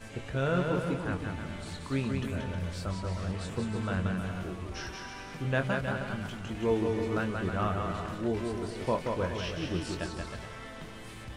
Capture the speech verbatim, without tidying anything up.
The curve of the avenues screened her in the sunrise from the man in the porch, who never happened to roll his languid eyes towards the spot where she was standing.